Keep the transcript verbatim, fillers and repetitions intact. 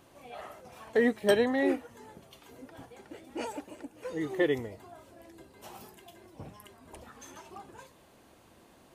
Are you kidding me? Are you kidding me?